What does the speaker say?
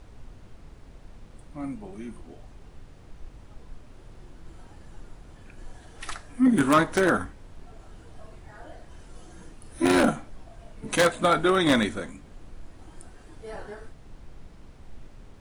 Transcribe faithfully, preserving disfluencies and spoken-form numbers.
Unbelievable. He's right there. Yeah. The cat's not doing anything.